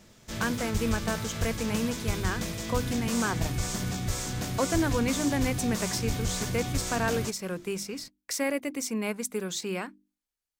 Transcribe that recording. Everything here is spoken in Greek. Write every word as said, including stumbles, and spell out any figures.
Αν τα ενδύματά τους πρέπει να είναι κιανά, κόκκινα ή μαύρα. Όταν αγωνίζονταν έτσι μεταξύ τους σε τέτοιες παράλογες ερωτήσεις, ξέρετε τι συνέβη στη Ρωσία?